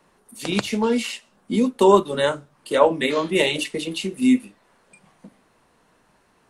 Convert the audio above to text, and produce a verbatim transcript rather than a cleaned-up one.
vítimas e o todo, né? Que é o meio ambiente que a gente vive.